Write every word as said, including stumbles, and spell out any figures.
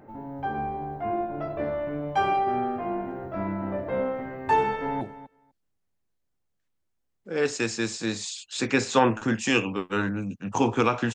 Et c'est c'est- c'est- c'est question de culture. Euh, Je trouve que la culture